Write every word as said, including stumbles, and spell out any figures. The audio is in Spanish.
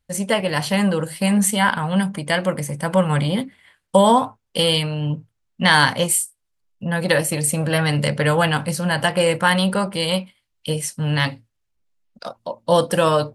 necesita que la lleven de urgencia a un hospital porque se está por morir, o em, nada, es, no quiero decir simplemente, pero bueno, es un ataque de pánico que es una, o- otro